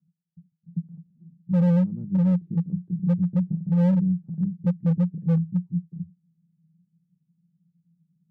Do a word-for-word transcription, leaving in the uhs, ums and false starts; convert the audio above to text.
Der Name resultiert aus dem Interesse einiger Vereinsmitglieder für englischen Fußball.